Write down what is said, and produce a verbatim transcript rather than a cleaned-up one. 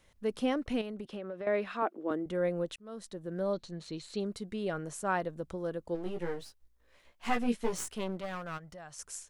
The campaign became a very hot one, during which most of the militancy seemed to be on the side of the political leaders. Heavy fists came down on desks.